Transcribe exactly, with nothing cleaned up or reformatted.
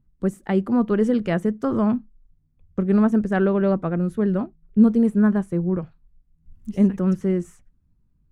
pues ahí como tú eres el que hace todo, porque no vas a empezar luego, luego a pagar un sueldo, no tienes nada seguro. Exacto. Entonces,